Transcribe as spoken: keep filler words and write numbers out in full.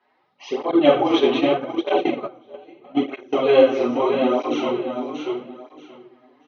Сегодня больше, чем когда-либо, не представляет собой нарушение